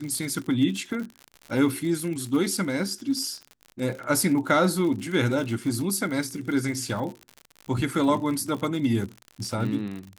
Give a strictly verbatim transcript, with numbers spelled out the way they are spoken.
em ciência política, aí eu fiz uns dois semestres. É, assim, no caso, de verdade, eu fiz um semestre presencial, porque foi logo antes da pandemia, sabe? Hum,